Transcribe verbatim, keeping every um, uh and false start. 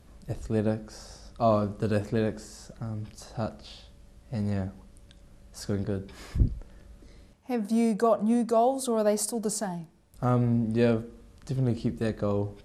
Athletics. Oh, I did athletics, um, touch, and yeah, it's going good. Have you got new goals, or are they still the same? Um, yeah, definitely keep that goal.